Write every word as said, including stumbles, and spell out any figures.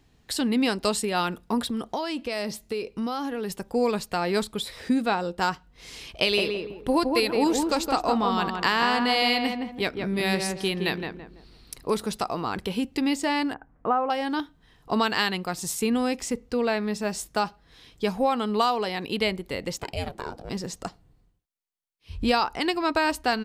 Sun nimi on tosiaan, onko mun oikeasti mahdollista kuulostaa joskus hyvältä? Eli, Eli puhuttiin, puhuttiin uskosta, uskosta omaan, omaan ääneen, ääneen ja, ja myöskin, myöskin uskosta omaan kehittymiseen laulajana, oman äänen kanssa sinuiksi tulemisesta ja huonon laulajan identiteetistä irtautumisesta. Ja ennen kuin mä päästän